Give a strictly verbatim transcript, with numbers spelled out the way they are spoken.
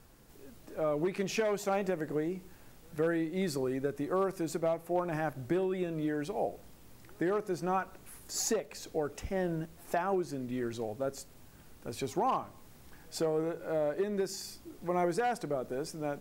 uh, we can show scientifically very easily that the Earth is about four and a half billion years old. The Earth is not six or ten thousand years old. That's, that's just wrong. So uh, in this, when I was asked about this, and that